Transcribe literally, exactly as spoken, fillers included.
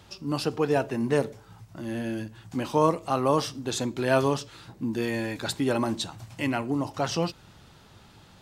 No se puede atender eh, mejor a los desempleados de Castilla-La Mancha. En algunos casos